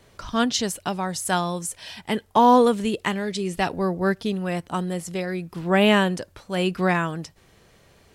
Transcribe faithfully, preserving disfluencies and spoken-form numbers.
conscious of ourselves and all of the energies that we're working with on this very grand playground.